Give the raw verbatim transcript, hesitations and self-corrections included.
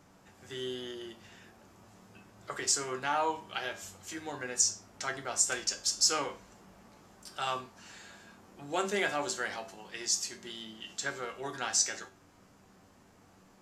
The okay, so now I have a few more minutes talking about study tips. So um, one thing I thought was very helpful is to be to have an organized schedule.